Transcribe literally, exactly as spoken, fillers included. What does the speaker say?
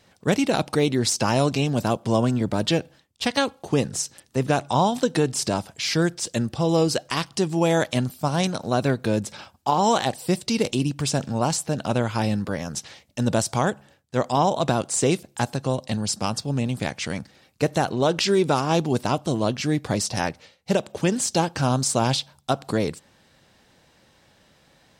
Ready to upgrade your style game without blowing your budget? Check out Quince. They've got all the good stuff, shirts and polos, activewear and fine leather goods, all at fifty to eighty percent less than other high-end brands. And the best part? They're all about safe, ethical, and responsible manufacturing. Get that luxury vibe without the luxury price tag. Hit up quince.com slash upgrade.